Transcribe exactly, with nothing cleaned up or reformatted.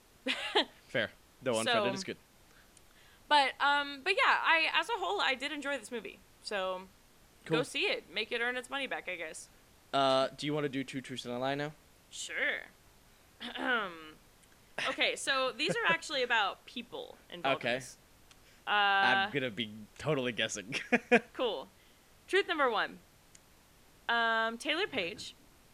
Fair. Though unfriended so, is good. But um, but yeah, I as a whole, I did enjoy this movie. So cool. Go see it. Make it earn its money back, I guess. Uh, do you want to do Two Truths and a Lie now? Sure. Okay, so these are actually about people involved. Okay. Uh, I'm gonna be totally guessing. Cool. Truth number one. Um, Taylor Page